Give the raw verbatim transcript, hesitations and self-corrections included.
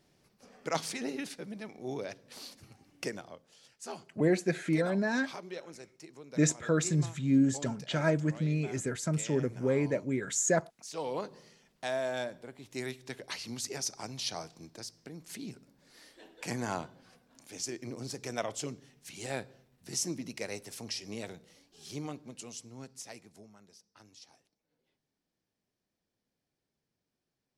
Braucht viel Hilfe mit dem Ohr. Genau. So. Where's the fear in that? This person's views don't jive with me. Is there some sort of way that we are separate? So, äh, drücke ich direkt. Ach, ich muss erst anschalten. Das bringt viel. Genau. In unserer Generation, wir wissen, wie die Geräte funktionieren. Jemand muss uns nur zeigen, wo man das anschaltet.